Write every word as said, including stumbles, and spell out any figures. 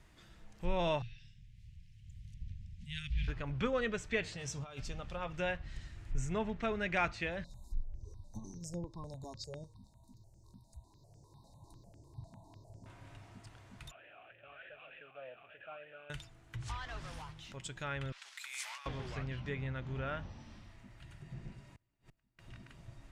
O. Ja pierdykam. Było niebezpiecznie, słuchajcie, naprawdę. Znowu pełne gacie. Znowu pełne gacie. Poczekajmy. Poczekajmy, póki Paweł tutaj nie wbiegnie na górę.